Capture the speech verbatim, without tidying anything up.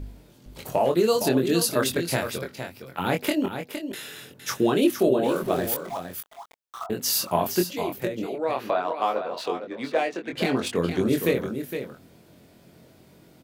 Quality of those Quality images, those are, images spectacular. are spectacular. I can, I can, twenty-four by it's off the JPEG, no raw file out of it. So you guys at the camera store, do me a favor.